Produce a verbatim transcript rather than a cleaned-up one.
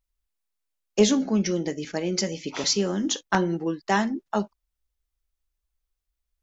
És un conjunt de diferents edificacions envoltant el convent.